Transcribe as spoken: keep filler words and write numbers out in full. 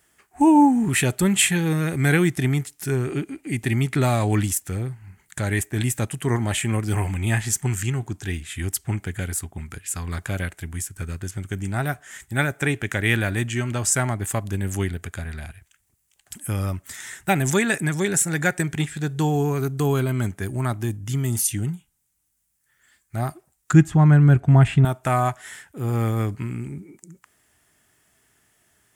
Uh, și atunci mereu îi trimit, îi trimit la o listă, care este lista tuturor mașinilor din România și spun vino cu trei și eu îți spun pe care să o cumperi sau la care ar trebui să te adaptezi, pentru că din alea, din alea trei pe care ele alege, eu îmi dau seama de fapt de nevoile pe care le are. Uh, da, nevoile, nevoile sunt legate în principiu de două, de două elemente. Una de dimensiuni, da? Câți oameni merg cu mașina ta, uh,